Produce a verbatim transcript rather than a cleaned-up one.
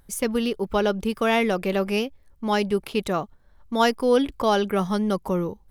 ছে বুলি উপলব্ধি কৰাৰ লগে লগে মই দুঃখিত, মই কোল্ড কল গ্ৰহণ নকৰোঁ।